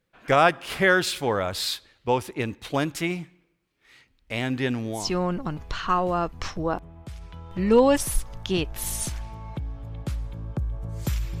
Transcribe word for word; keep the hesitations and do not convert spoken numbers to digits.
God cares for us both in plenty and in want. Und Power pur. Los geht's.